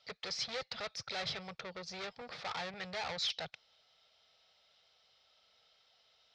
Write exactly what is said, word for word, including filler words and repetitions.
gibt es hier trotz gleicher Motorisierung vor allem in der Ausstattung.